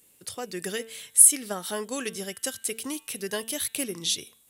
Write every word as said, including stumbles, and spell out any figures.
trois degrés, Sylvain Ringot, le directeur technique de Dunkerque L N G.